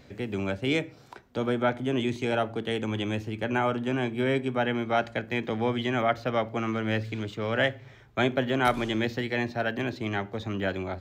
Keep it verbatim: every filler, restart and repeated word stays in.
करके दूंगा, सही है। तो भाई बाकी जो है यूसी अगर आपको चाहिए तो मुझे मैसेज करना। और जो है गिव के बारे में बात करते हैं तो वो भी जो है व्हाट्सअप आपको नंबर मेरे स्क्रीन में शो हो रहा है, वहीं पर जो है आप मुझे मैसेज करें, सारा जो है सीन आपको समझा दूंगा।